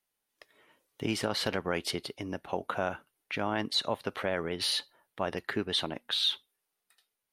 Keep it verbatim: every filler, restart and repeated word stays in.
These are celebrated in the polka "Giants of the Prairies" by the Kubasonics.